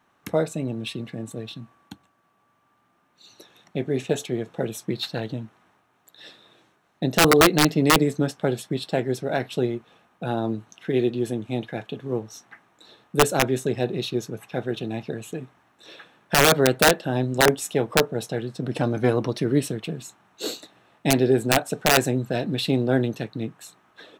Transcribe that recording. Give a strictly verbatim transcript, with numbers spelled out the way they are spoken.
Parsing and machine translation. A brief history of part-of-speech tagging. Until the late nineteen eighties, most part-of-speech taggers were actually um, created using handcrafted rules. This obviously had issues with coverage and accuracy. However, at that time, large-scale corpora started to become available to researchers. And it is not surprising that machine learning techniques